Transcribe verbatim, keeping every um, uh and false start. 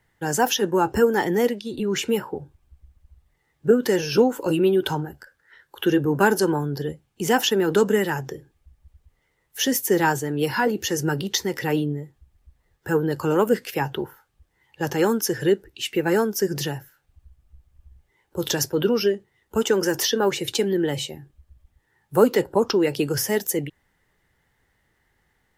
która zawsze była pełna energii i uśmiechu. Był też żółw o imieniu Tomek, który był bardzo mądry i zawsze miał dobre rady. Wszyscy razem jechali przez magiczne krainy, pełne kolorowych kwiatów, latających ryb i śpiewających drzew. Podczas podróży pociąg zatrzymał się w ciemnym lesie. Wojtek poczuł, jak jego serce bije.